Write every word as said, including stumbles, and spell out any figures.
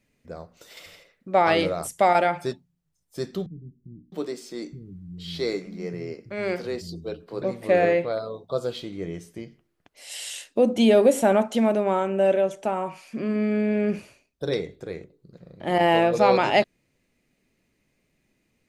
Da. Vai, Allora, spara. se, se tu potessi scegliere Mm, tre superpoteri, ok. qua- cosa sceglieresti? Oddio, questa è un'ottima domanda in realtà. Mm, Tre, tre. Eh, eh, lo so, volevo ma è dire.